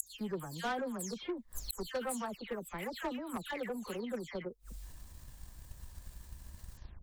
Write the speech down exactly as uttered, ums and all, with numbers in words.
இது வந்தாலும் வந்துச்சு, புத்தகம் வாசிக்கிற பழக்கமே மக்களிடம் குறைந்து விட்டது.